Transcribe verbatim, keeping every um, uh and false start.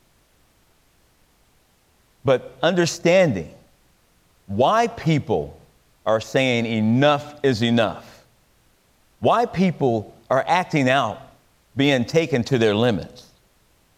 But understanding why people are saying enough is enough, why people are acting out, being taken to their limits,